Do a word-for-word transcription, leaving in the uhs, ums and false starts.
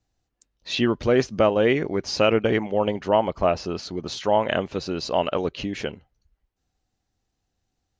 She replaced ballet with Saturday morning drama classes with a strong emphasis on elocution.